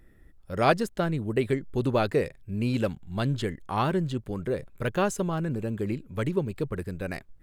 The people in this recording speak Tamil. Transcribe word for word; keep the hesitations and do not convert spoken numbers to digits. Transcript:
ராஜஸ்தானி உடைகள் பொதுவாக நீலம், மஞ்சள், ஆரஞ்சு போன்ற பிரகாசமான நிறங்களில் வடிவமைக்கப்படுகின்றன.